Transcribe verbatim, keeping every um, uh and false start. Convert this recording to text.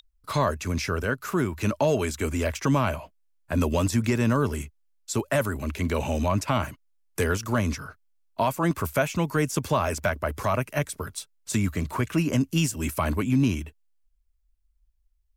Card to ensure their crew can always go the extra mile. And the ones who get in early so everyone can go home on time. There's Grainger, offering professional-grade supplies backed by product experts so you can quickly and easily find what you need.